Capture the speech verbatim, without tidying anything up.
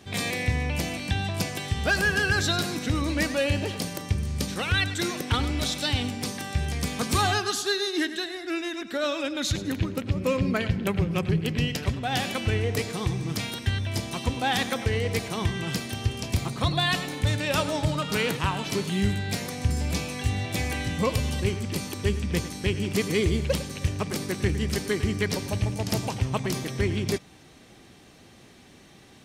Listen to me, baby, try to understand. I'd rather see you date a little girl than to see you with another man. Well, baby, come back, baby, come. Come back, baby, come. Come back, baby, I wanna play house with you. Oh, baby, baby, baby, baby, baby, baby, baby, baby, baby, baby.